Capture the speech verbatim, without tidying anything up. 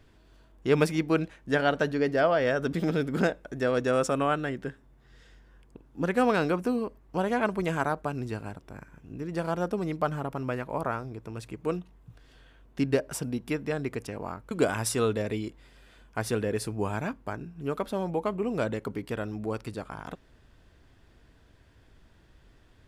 Ya meskipun Jakarta juga Jawa ya, tapi menurut gua Jawa-Jawa sonoana itu. Mereka menganggap tuh mereka akan punya harapan di Jakarta. Jadi Jakarta tuh menyimpan harapan banyak orang gitu, meskipun tidak sedikit yang dikecewakan. Juga hasil dari hasil dari sebuah harapan. Nyokap sama bokap dulu nggak ada kepikiran buat ke Jakarta.